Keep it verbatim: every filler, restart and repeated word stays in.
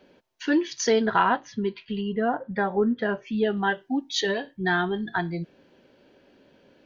Fünfzehn Ratsmitglieder, darunter vier Mapuche, nahmen an den